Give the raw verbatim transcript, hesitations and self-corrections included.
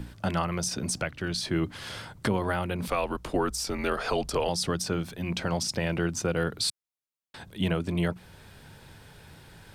anonymous inspectors who go around and file reports, and they're held to all sorts of internal standards that are, you know, the New York